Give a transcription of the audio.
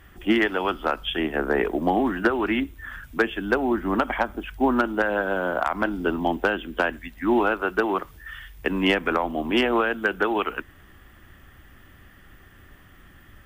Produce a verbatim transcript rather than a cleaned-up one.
هي اللي وزعت الشيء هذا، وماهوش دوري باش نلوج ونبحث شكون اللي عمل المونتاج نتاع الفيديو. هذا دور النيابه العموميه والا دور